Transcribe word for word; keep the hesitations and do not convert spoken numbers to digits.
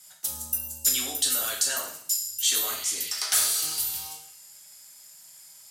When you walked in the hotel, she liked you.